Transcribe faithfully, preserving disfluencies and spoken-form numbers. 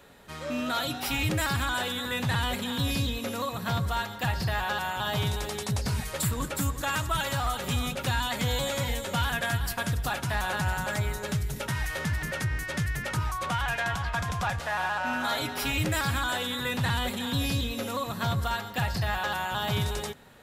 नइखी नहाइल नाही नोहबा कटाइल छूटू का बयधी काहे बाड़ा छटपटाइल बाड़ा छटपटाइल नइखी नहाइल नाही नोहबा कटाइल